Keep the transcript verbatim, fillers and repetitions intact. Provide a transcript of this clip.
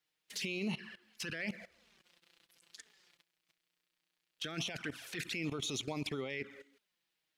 fifteen today. John chapter fifteen, verses one through eight.